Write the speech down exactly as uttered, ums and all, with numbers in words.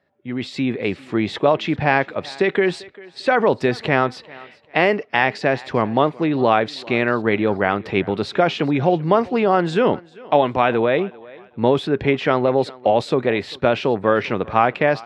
You receive a free Squelchy pack of stickers, several discounts, and access to our monthly live Scanner Radio Roundtable discussion we hold monthly on Zoom. Oh, and by the way, most of the Patreon levels also get a special version of the podcast